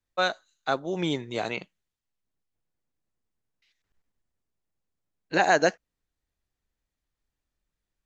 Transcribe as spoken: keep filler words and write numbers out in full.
ابوه مين يعني؟ لا ده